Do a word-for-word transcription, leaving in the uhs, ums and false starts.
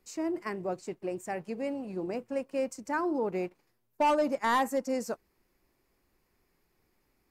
and worksheet links are given. You may click it, download it, follow it as it is.